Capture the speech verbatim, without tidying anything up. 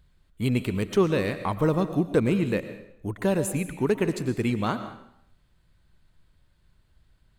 இன்னைக்கு மெட்ரோல அவ்வளவா கூட்டமே இல்ல, உட்கார சீட் கூட கிடைச்சது தெரியுமா?